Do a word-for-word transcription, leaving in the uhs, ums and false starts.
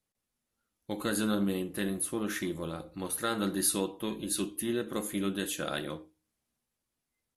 Occasionalmente il lenzuolo scivola, mostrando al di sotto il sottile profilo di acciaio.